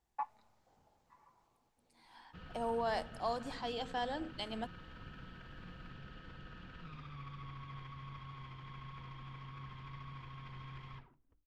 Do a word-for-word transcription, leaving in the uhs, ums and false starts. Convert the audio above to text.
هو اه دي حقيقة فعلا، يعني